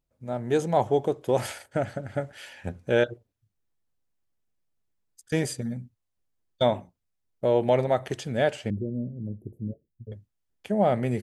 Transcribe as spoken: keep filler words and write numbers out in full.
Na mesma rua que eu tô. É, sim, sim. Não, eu moro numa kitnet, gente, uma kitnet, que é uma mini